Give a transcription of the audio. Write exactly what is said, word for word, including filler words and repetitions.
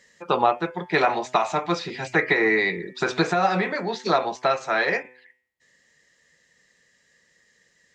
tomate porque la mostaza, pues fíjate que pues, es pesada. A mí me gusta la mostaza, ¿eh?